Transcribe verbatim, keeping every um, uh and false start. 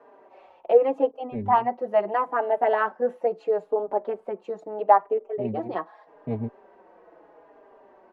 Evine çektiğin Hı-hı. internet üzerinden sen mesela hız seçiyorsun, paket seçiyorsun gibi aktiviteleri Hı-hı. diyorsun ya. Hı-hı.